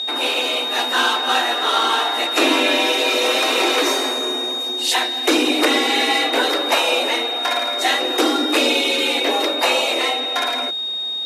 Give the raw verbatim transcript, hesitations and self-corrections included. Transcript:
एकता परमार्थ की शक्ति है, भक्ति है, जन्मों की मुक्ति है।